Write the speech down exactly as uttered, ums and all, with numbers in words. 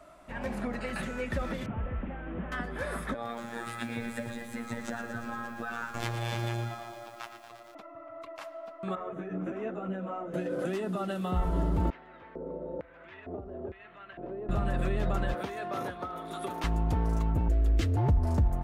Mam wyjebane, mam wyjebane, mam wyjebane, wyjebane, wyjebane, wyjebane mam.